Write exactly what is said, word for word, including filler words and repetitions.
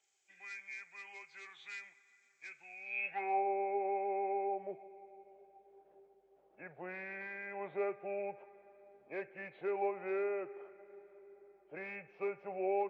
Бы не был одержим недугом, и был же тут некий человек, тридцать восемь